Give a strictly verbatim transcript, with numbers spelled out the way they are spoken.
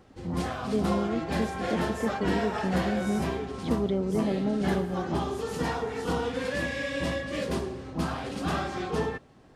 Demolishes idafite kuri kinini cy'uburebure harimo umurongo